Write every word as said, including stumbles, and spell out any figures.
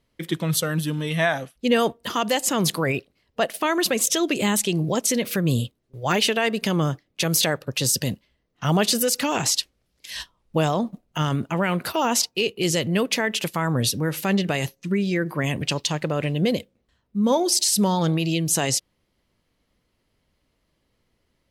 safety concerns you may have. You know, Hob, that sounds great, but farmers might still be asking, what's in it for me? Why should I become a Jumpstart participant? How much does this cost? Well, um, around cost, it is at no charge to farmers. We're funded by a three-year grant, which I'll talk about in a minute. Most small and medium-sized